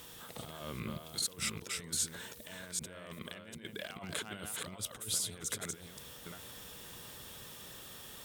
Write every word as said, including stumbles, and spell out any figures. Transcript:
um, social things, and um, and then the album kind of, for us personally, has kind of